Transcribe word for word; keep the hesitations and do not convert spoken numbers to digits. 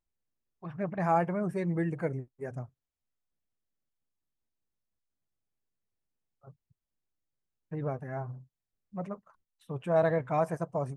उसने अपने हार्ट में उसे इनबिल्ड कर लिया था। सही बात है यार। मतलब सोचो यार, अगर काश ऐसा पॉसिबल